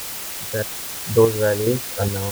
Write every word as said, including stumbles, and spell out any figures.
that those values are now